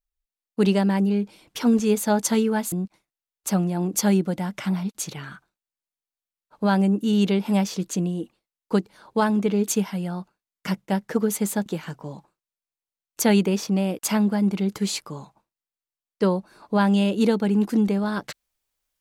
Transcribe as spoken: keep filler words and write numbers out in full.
우리가 만일 평지에서 저희와 쓴 정녕 저희보다 강할지라. 왕은 이 일을 행하실지니 곧 왕들을 제하여 각각 그곳에 서게 하고 저희 대신에 장관들을 두시고 또 왕의 잃어버린 군대와